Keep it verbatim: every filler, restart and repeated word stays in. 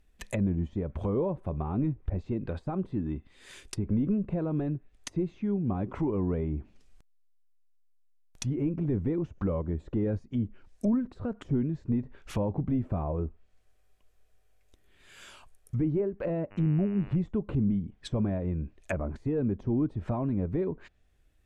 analysere prøver fra mange patienter samtidig. Teknikken kalder man Tissue Microarray. De enkelte vævsblokke skæres i ultratynde snit for at kunne blive farvet. Ved hjælp af immunhistokemi, som er en avanceret metode til farvning af væv,